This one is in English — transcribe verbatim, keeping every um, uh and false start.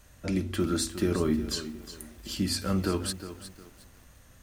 Sadly to the steroids. He's under